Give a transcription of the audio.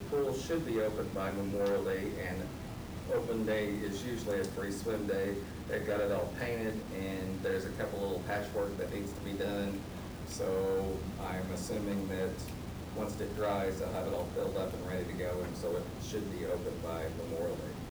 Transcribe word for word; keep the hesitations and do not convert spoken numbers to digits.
Pools should be open by Memorial Day, and open day is usually a free swim day. They've got it all painted, and there's a couple little patchwork that needs to be done. So I'm assuming that once it dries, they'll have it all filled up and ready to go, and so it should be open by Memorial Day.